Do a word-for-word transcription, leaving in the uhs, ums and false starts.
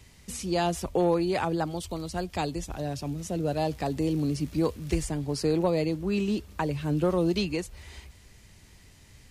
Hoy hablamos con los alcaldes, vamos a saludar al alcalde del municipio de San José del Guaviare, Willy Alejandro Rodríguez,